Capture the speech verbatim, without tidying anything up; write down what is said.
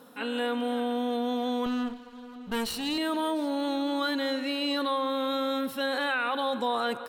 يعلمون بشيرا ونذيرا فأعرض أكثر